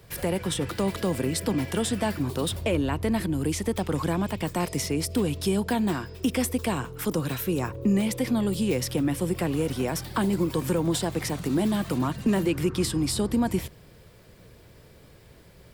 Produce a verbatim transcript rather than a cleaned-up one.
Δευτέρα είκοσι οκτώ Οκτώβρη στο Μετρό Συντάγματος, ελάτε να γνωρίσετε τα προγράμματα κατάρτισης του ΕΚΕΟ Κανά. Εικαστικά, φωτογραφία, νέες τεχνολογίες και μέθοδοι καλλιέργειας ανοίγουν το δρόμο σε απεξαρτημένα άτομα να διεκδικήσουν ισότιμα τη